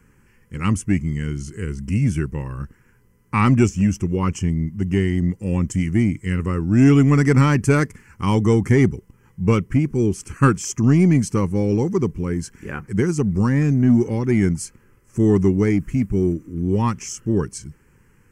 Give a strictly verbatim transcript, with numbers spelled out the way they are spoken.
and I'm speaking as as Geezer Bar, I'm just used to watching the game on T V. And if I really want to get high tech, I'll go cable. But people start streaming stuff all over the place. Yeah. There's a brand new audience for the way people watch sports.